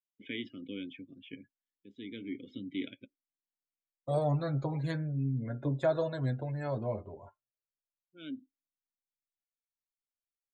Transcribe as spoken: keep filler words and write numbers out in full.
非常多人去滑雪，也是一个旅游胜地来的。哦，那冬天你们都加州那边冬天要多少度啊？那